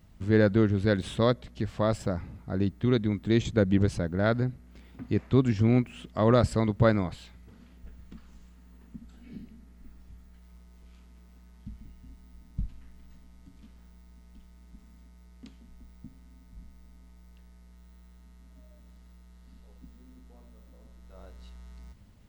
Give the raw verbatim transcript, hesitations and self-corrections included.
o vereador José Lissotti, que faça a leitura de um trecho da Bíblia Sagrada e todos juntos a oração do Pai Nosso.